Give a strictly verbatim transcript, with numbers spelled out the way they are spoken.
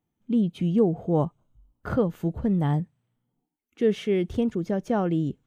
力拒诱惑，克服困难。这是天主教教理